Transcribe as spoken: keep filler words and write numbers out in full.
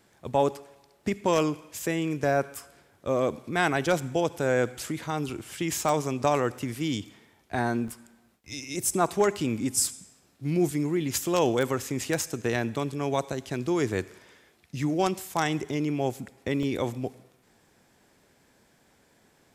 about people saying that, uh, man, I just bought a three thousand dollar T V and it's not working. It's moving really slow ever since yesterday and don't know what I can do with it. You won't find any, more, any of mo